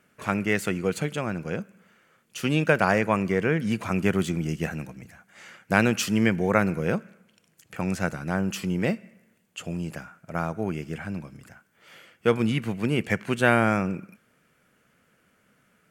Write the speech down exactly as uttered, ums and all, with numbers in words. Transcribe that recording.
관계에서 이걸 설정하는 거예요? 주님과 나의 관계를 이 관계로 지금 얘기하는 겁니다. 나는 주님의 뭐라는 거예요? 병사다. 나는 주님의 종이다 라고 얘기를 하는 겁니다. 여러분, 이 부분이 백부장